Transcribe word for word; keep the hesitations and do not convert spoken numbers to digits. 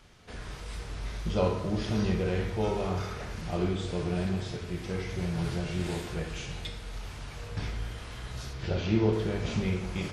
za otpuštanje grehova, ali u isto vreme se pričešćujemo za život večni. Za život večni i